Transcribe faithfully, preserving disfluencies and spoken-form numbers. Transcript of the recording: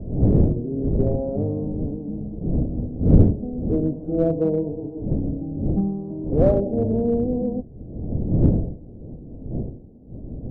In trouble and in